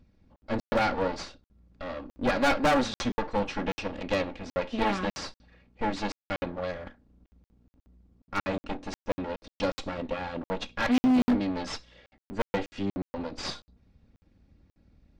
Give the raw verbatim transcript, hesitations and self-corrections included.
and so that was, um, yeah, that that was a super cool tradition again, because like here's yeah. this, here's this time where I get to spend with just my dad, which actually, mm-hmm. I mean, there's very few moments